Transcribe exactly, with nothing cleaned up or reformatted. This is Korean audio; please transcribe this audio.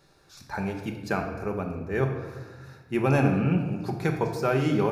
당의 입장 들어봤는데요. 이번에는 국회 법사위